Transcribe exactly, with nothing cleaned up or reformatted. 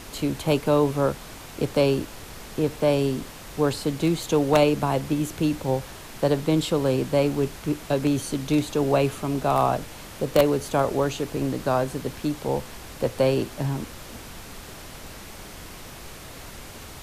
to take over, if they if they were seduced away by these people, that eventually they would be seduced away from God, that they would start worshiping the gods of the people that they um,